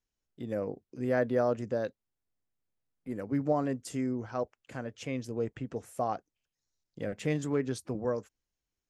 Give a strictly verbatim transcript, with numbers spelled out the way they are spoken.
you know, the ideology that, you know, we wanted to help kind of change the way people thought, you know, change the way just the world